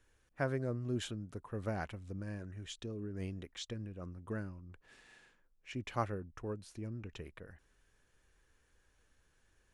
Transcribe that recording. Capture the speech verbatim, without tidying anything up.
Having unloosened the cravat of the man who still remained extended on the ground, she tottered towards the undertaker.